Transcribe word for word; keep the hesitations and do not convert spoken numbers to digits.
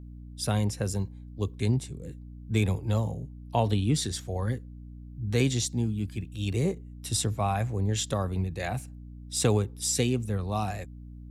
Science hasn't looked into it. They don't know all the uses for it. They just knew you could eat it to survive when you're starving to death, so it saved their life.